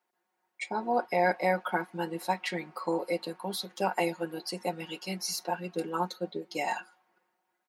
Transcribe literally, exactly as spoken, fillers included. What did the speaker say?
Travel Air Aircraft Manufacturing Co est un constructeur aéronautique américain disparu de l'entre-deux-guerres.